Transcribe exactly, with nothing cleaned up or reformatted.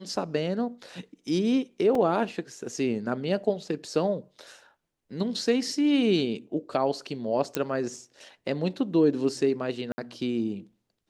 sabendo, e eu acho que, assim, na minha concepção, não sei se o caos que mostra, mas é muito doido você imaginar que